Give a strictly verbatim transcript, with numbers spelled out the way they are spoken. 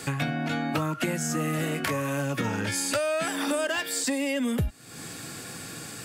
I won't get sick of us. Oh, hold up, simmer.